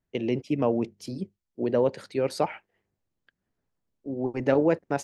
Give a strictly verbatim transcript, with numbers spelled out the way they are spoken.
اللي انتي موتيه ودوت اختيار صح، ودوت